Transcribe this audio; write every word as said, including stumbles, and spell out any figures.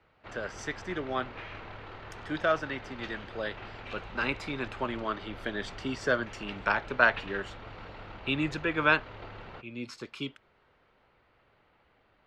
to sixty to one. two thousand eighteen he didn't play, but nineteen and twenty-one he finished T seventeen back-to-back years. He needs a big event. He needs to keep